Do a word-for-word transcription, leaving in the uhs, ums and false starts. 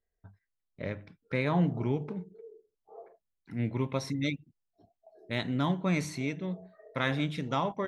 É pegar um grupo, um grupo assim, meio- é, não conhecido, para a gente dar